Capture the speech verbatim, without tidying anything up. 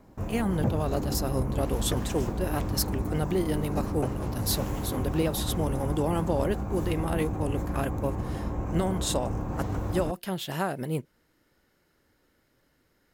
En av alla dessa hundra då som trodde att det skulle kunna bli en invasion av den sorten som det blev så småningom. Och då har han varit både i Mariupol och Kharkov. Någon sa att ja, kanske här, men inte.